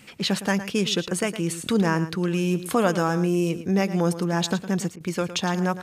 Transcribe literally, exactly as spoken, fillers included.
És aztán később az egész dunántúli forradalmi megmozdulásnak, Nemzeti Bizottságnak